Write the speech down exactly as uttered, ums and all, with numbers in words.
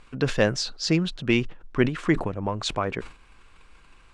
defense seems to be pretty frequent among spiders.